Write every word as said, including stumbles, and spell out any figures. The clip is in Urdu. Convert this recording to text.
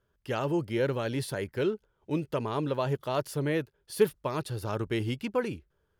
کیا وہ گیئر والی سائیکل ان تمام لواحقات سمیت صرف پانچ ہزار روپے ہی کی پڑی؟